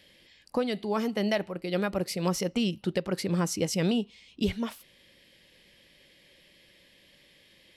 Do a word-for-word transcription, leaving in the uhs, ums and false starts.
coño, tú vas a entender por qué yo me aproximo hacia ti, tú te aproximas así hacia mí. Y es más